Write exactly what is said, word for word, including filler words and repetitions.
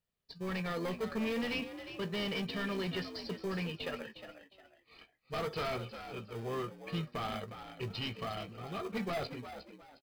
supporting our local community, but then internally just supporting each other. A lot of times, the word P five and G five, a lot of people ask me,